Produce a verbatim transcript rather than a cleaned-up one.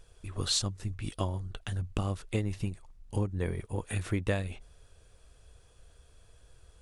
It was something beyond and above anything ordinary or everyday.